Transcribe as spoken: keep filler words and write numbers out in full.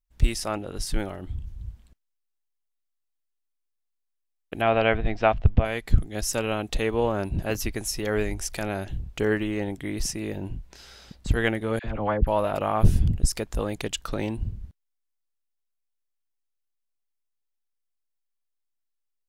piece onto the swing arm. But now that everything's off the bike, we're going to set it on a table, and as you can see, everything's kind of dirty and greasy, and so we're going to go ahead and wipe all that off, just get the linkage clean.